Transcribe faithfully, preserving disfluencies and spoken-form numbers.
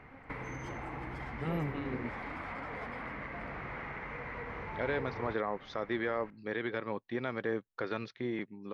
हम्म हम्म। अरे मैं समझ रहा हूँ, शादी ब्याह मेरे भी घर में होती है ना, मेरे कजन्स की मतलब